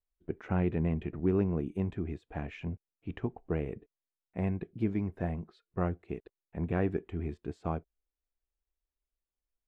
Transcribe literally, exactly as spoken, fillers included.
betrayed and entered willingly into his passion, he took bread, and, giving thanks, broke it, and gave it to his disciples.